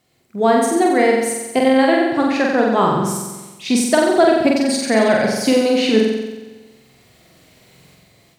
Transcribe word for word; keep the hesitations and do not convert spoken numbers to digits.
once in the ribs, and another to puncture her lungs. She stumbled out of Picton's trailer, assuming she was